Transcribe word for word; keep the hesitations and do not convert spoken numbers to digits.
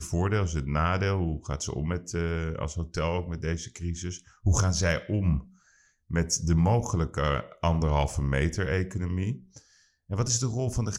voordeel, is het nadeel? Hoe gaat ze om met, uh, als hotel ook met deze crisis? Hoe gaan zij om met de mogelijke anderhalve meter economie? En wat is de rol van de